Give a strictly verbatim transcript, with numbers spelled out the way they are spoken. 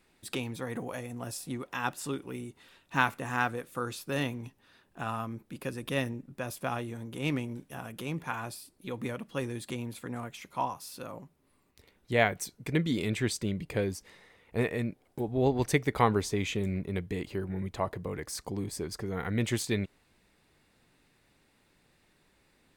games right away unless you absolutely have to have it first thing. Um, because again, best value in gaming, uh, Game Pass, you'll be able to play those games for no extra cost. So yeah, it's going to be interesting because, and, and we'll, we'll take the conversation in a bit here when we talk about exclusives, because I'm interested in